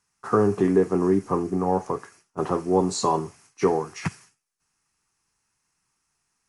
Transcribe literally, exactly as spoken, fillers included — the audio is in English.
currently live in Ripon, Norfolk and have one son, George.